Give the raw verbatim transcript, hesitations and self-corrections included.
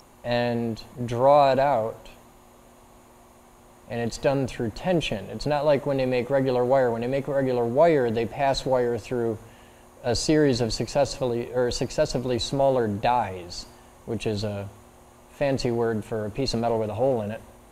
and draw it out. And it's done through tension. It's not like when they make regular wire. When they make regular wire, they pass wire through a series of successfully or successively smaller dies, which is a fancy word for a piece of metal with a hole in it.